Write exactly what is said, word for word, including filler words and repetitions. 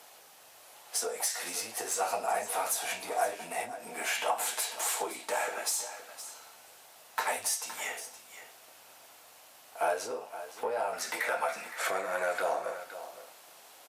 So exquisite Sachen einfach zwischen die alten Hemden gestopft. Pfui, Davis. Kein Stil. Also, woher haben Sie die Klamotten? Von einer Dame.